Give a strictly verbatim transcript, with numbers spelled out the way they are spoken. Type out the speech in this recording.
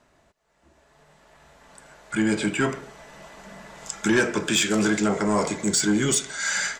Привет, YouTube! Привет подписчикам, зрителям канала Technics Reviews!